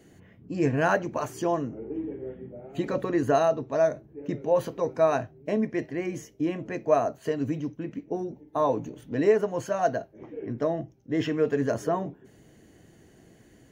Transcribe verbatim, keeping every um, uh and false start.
e Rádio Passione fica autorizado para que possa tocar M P três e M P quatro, sendo videoclipe ou áudios. Beleza, moçada? Então, deixa minha autorização.